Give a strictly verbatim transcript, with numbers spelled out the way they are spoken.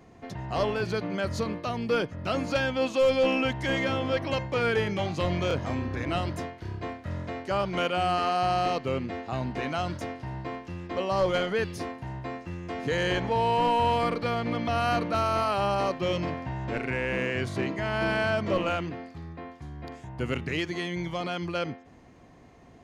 Al is het met z'n tanden, dan zijn we zo gelukkig en we klappen in ons handen. Hand in hand, kameraden, hand in hand, blauw en wit. Geen woorden, maar daden, Racing Emblem. De verdediging van Emblem